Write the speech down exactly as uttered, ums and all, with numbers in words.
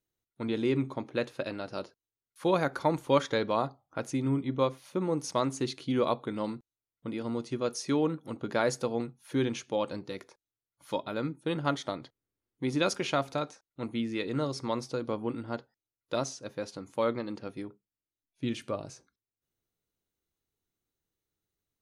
und ihr Leben komplett verändert hat. Vorher kaum vorstellbar, hat sie nun über fünfundzwanzig Kilo abgenommen und ihre Motivation und Begeisterung für den Sport entdeckt. Vor allem für den Handstand. Wie sie das geschafft hat und wie sie ihr inneres Monster überwunden hat, das erfährst du im folgenden Interview. Viel Spaß!